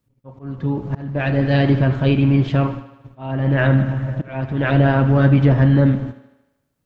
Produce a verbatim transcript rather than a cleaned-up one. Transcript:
فقلت هل بعد ذلك الخير من شر؟ قال نعم، دعاة على أبواب جهنم.